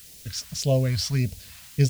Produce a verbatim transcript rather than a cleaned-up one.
slow wave sleep is